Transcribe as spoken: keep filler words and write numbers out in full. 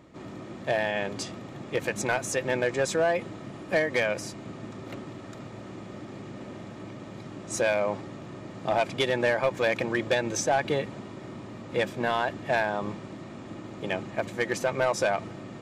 And if it's not sitting in there just right, there it goes. So I'll have to get in there. Hopefully I can rebend the socket. If not, um, you know, have to figure something else out.